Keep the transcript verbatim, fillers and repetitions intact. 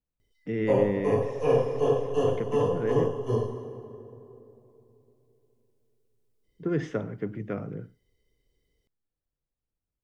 E... La capitale? Dove sta la capitale?